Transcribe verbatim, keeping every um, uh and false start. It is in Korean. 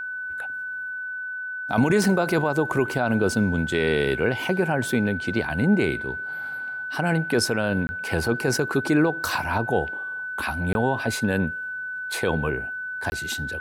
아무리 생각해봐도 그렇게 하는 것은 문제를 해결할 수 있는 길이 아닌데에도 하나님께서는 계속해서 그 길로 가라고 강요하시는 체험을 가지신 적